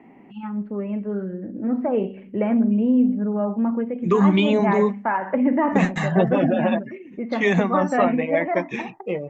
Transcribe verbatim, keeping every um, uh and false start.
Lento, indo, não sei, lendo um livro, alguma coisa que vai agregar Dormindo, de fato. Exatamente, eu tô dormindo. Isso é muito tirando a importante. soneca. É.